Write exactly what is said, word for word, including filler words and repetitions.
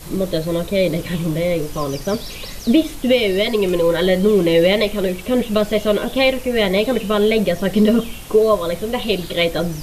måtte jeg sånn, ok, det, kan, det er jeg faen, liksom. Hvis du er uenig med noen, eller noen er uenig, kan du, kan du ikke bare si sånn, ok, dere er uenige, kan du ikke bare legge saken til å gå over, liksom. Det er helt greit at